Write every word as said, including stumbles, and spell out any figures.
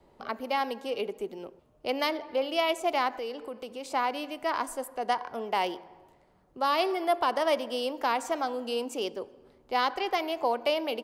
അഭിരാമിക്ക് എടുത്തിരുന്നു. എന്നാൽ വെള്ളിയാഴ്ച രാത്രിയിൽ കുട്ടിക്ക് ശാരീരിക അസ്വസ്ഥത ഉണ്ടായി. വായിൽ നിന്ന് പത വരികയും കാഴ്ച മങ്ങുകയും ചെയ്തു. രാത്രി തന്നെ കോട്ടയം മെഡിക്കൽ